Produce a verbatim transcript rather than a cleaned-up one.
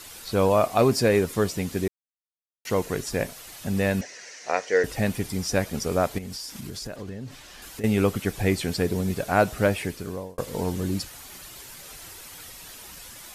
So uh, I would say the first thing to do is stroke rate set. And then after ten, fifteen seconds of that being you're settled in, then you look at your pacer and say, do we need to add pressure to the rower or release